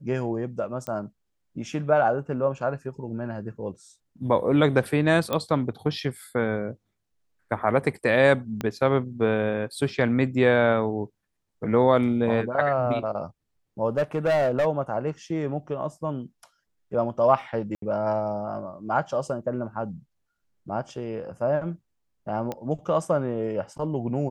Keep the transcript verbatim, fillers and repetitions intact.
جه ويبدا مثلا يشيل بقى العادات اللي هو مش عارف يخرج منها دي خالص. بقول لك ده في ناس اصلا بتخش في في حالات اكتئاب بسبب آه، السوشيال ميديا و- واللي هو ال- ما هو ده الحاجات دي. ما هو ده كده لو ما اتعالجش ممكن اصلا يبقى متوحد، يبقى ما عادش اصلا يكلم حد، ما عادش، فاهم؟ يعني ممكن اصلا يحصل له جنون.